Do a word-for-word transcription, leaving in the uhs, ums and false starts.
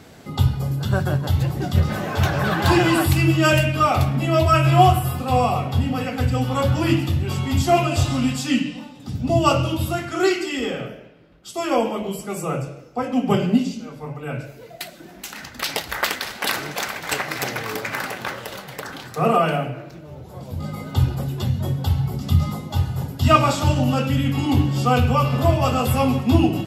Ты синяя река, мимо мамы острова, мимо я хотел проплыть, лишь печеночку лечить. Ну а тут закрытие. Что я вам могу сказать? Пойду больничный оформлять. Вторая. Я пошел на берегу, жаль, два провода замкнул.